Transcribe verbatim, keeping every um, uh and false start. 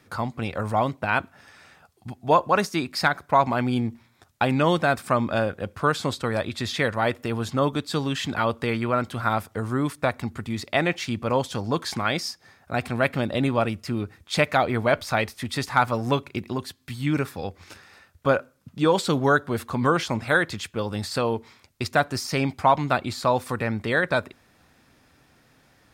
company around that. What What is the exact problem? I mean, I know that from a, a personal story that you just shared, right? There was no good solution out there. You wanted to have a roof that can produce energy, but also looks nice. And I can recommend anybody to check out your website to just have a look. It looks beautiful. But you also work with commercial and heritage buildings. So is that the same problem that you solve for them there? That